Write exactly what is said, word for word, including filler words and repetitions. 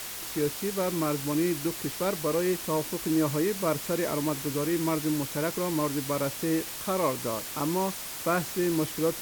سیاسی و مرزبانی دو کشور برای توافق نهایی بر سر علامتگذاری مرز مشترک را مورد بررسی قرار داد. اما بحث مشکلات